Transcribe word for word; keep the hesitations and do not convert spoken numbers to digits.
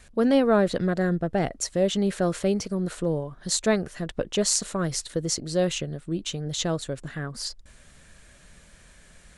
When they arrived at Madame Babette, Virginie fell fainting on the floor. Her strength had but just sufficed for this exertion of reaching the shelter of the house.